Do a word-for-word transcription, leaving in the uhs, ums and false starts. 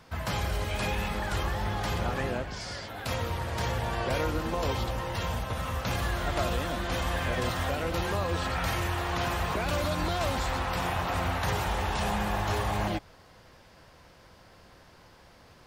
Johnny, that's better than most. How about him? That is better than most. Better than most.